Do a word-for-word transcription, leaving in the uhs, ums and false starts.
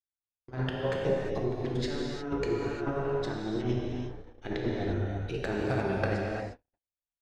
Matoke kun cam ma kimaro camone atye ka neno i kampala kany.